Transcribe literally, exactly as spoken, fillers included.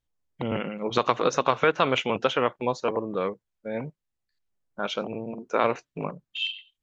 مم. وثقاف ثقافتها مش منتشرة في مصر برضه أوي، فاهم؟ عشان تعرف.